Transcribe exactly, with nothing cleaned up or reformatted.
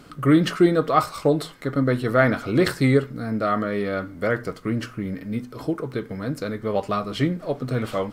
Greenscreen op de achtergrond. Ik heb een beetje weinig licht hier en daarmee uh, werkt dat greenscreen niet goed op dit moment. En ik wil wat laten zien op mijn telefoon.